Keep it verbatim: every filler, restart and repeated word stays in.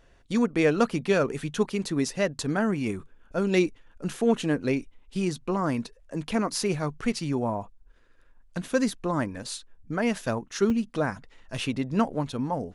You would be a lucky girl if he took into his head to marry you, only, unfortunately, he is blind and cannot see how pretty you are." And for this blindness, Maya felt truly glad, as she did not want a mole